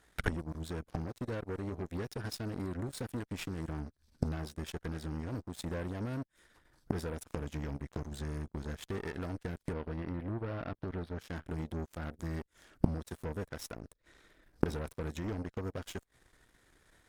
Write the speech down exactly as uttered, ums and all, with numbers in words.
طیب روز ابهاماتی درباره هویت حسن ایرلو سفیر پیشین ایران نزد شبه نظامیان حوثی در یمن. وزارت خارجه آمریکا روز گذشته اعلام کرد که آقای ایرلو و عبدالرضا شهلایی دو فرد متفاوت هستند. وزارت خارجه آمریکا به بخش